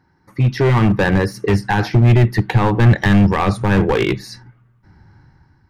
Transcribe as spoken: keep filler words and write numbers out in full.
A feature on Venice is attributed to Kelvin and Rossby waves.